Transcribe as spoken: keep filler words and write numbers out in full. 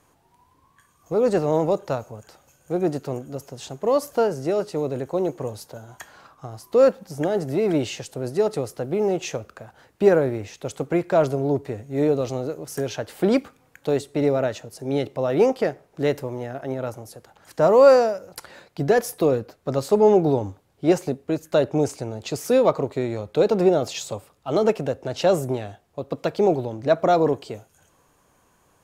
Выглядит он вот так вот. Выглядит он достаточно просто, сделать его далеко не просто. А, стоит знать две вещи, чтобы сделать его стабильно и четко. Первая вещь, то что при каждом лупе ее должно совершать флип, то есть переворачиваться, менять половинки, для этого у меня они разного цвета. Второе, кидать стоит под особым углом. Если представить мысленно часы вокруг ее, то это двенадцать часов, а надо кидать на час дня, вот под таким углом, для правой руки.